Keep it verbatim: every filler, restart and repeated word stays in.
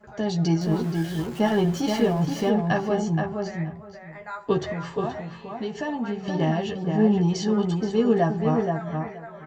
partage des eaux vers les différentes fermes avoisinantes. Autrefois, les femmes du village venaient se retrouver au lavoir